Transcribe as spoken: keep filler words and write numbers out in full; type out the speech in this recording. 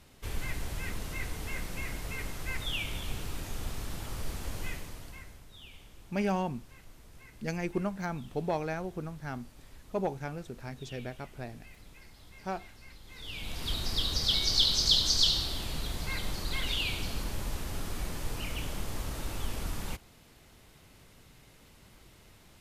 ไม่ยอมยังไงคุณต้องทำผมบอกแล้วว่าคุณต้องทำเขาบอกทางเลือกสุดท้ายคือใช้ backup plan ถ้า